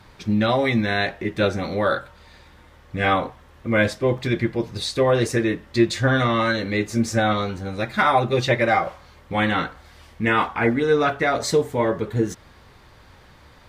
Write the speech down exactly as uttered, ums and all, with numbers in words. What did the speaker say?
knowing that it doesn't work. Now, when I spoke to the people at the store, they said it did turn on, it made some sounds, and I was like, oh, I'll go check it out. Why not? Now, I really lucked out so far because